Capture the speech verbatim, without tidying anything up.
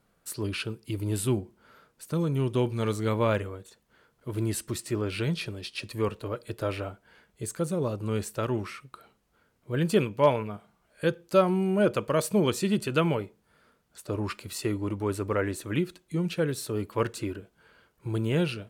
слышен и внизу. Стало неудобно разговаривать. Вниз спустилась женщина с четвертого этажа и сказала одной из старушек: «Валентина Павловна, это там это, проснулась, идите домой». Старушки всей гурьбой забрались в лифт и умчались в свои квартиры. Мне же